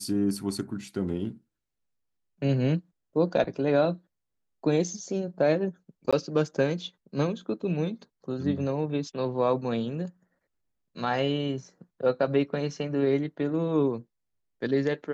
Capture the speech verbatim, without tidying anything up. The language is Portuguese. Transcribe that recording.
se, se você curte também. Uhum. Pô, cara, que legal. Conheço sim o Tyler, gosto bastante. Não escuto muito, inclusive Hum. não ouvi esse novo álbum ainda, mas eu acabei conhecendo ele pelo, pelo A$AP